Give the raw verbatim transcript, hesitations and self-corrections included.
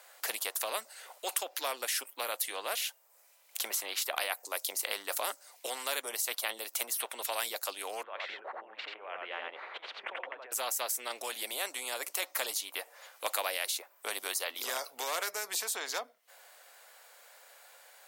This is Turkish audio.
kriket falan. O toplarla şutlar atıyorlar. Kimisine işte ayakla, kimisi elle falan. Onları böyle sekenleri, tenis topunu falan yakalıyor. Orada aşırı bir şey vardı yani. Hiçbir topla ceza sahasından gol yemeyen dünyadaki tek kaleciydi Wakabayashi. Öyle bir özelliği var. Ya bu arada bir şey söyleyeceğim.